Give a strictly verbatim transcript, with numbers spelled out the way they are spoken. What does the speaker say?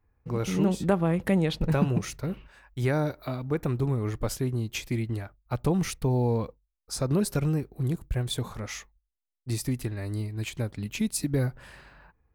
Соглашусь. Ну, давай, конечно. Потому что я об этом думаю уже последние четыре дня. О том, что, с одной стороны, у них прям все хорошо. Действительно, они начинают лечить себя,